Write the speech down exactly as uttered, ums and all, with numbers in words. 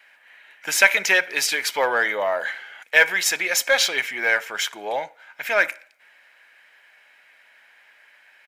The second tip is to explore where you are. Every city, especially if you're there for school, I feel like